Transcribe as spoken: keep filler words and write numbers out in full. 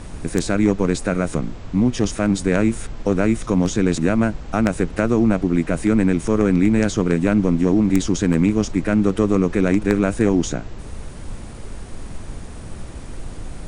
necesario. Por esta razón, muchos fans de Ive, o Dive como se les llama, han aceptado una publicación en el foro en línea sobre Jan Bon Young y sus enemigos picando todo lo que Light Girl hace o usa.